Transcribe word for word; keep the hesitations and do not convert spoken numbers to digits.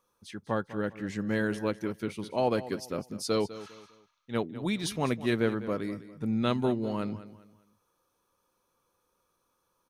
It's your park directors, your mayors, elected officials, all that good stuff. And so, you know, we just want to give everybody the number one